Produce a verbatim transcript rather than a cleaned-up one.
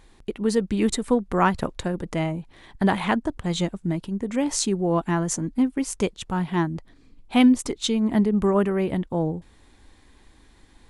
It was a beautiful, bright October day, and I had the pleasure of making the dress you wore, Alison, every stitch by hand, hem-stitching and embroidery and all.